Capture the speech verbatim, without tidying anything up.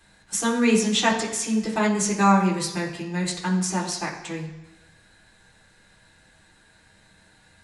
For some reason, Shattuck seemed to find the cigar he was smoking most unsatisfactory.